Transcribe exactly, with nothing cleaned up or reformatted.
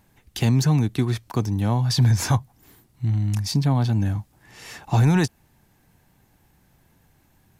감성 느끼고 싶거든요 하시면서 음, 신청하셨네요. 아, 이 노래